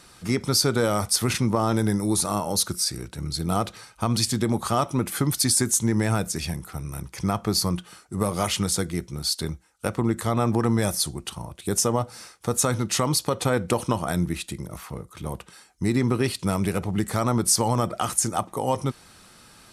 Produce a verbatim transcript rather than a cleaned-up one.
Ergebnisse der Zwischenwahlen in den U S A ausgezählt. Im Senat haben sich die Demokraten mit fünfzig Sitzen die Mehrheit sichern können. Ein knappes und überraschendes Ergebnis. Den Republikanern wurde mehr zugetraut. Jetzt aber verzeichnet Trumps Partei doch noch einen wichtigen Erfolg. Laut Medienberichten haben die Republikaner mit zweihundertachtzehn Abgeordneten